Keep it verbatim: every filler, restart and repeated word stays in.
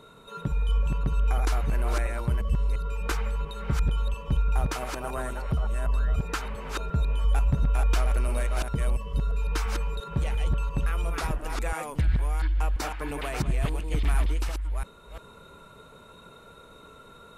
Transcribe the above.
Up, up and away, I wanna up, up and away, yeah. Up, up, up and away, yeah. Yeah, I'm about to go. Up, up and away, yeah. When you my dick.